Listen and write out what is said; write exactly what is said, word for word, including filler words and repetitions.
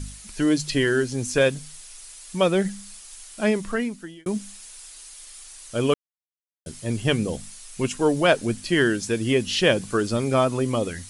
through his tears and said, "Mother, I am praying for you." I looked at and hymnal, which were wet with tears that he had shed for his ungodly mother.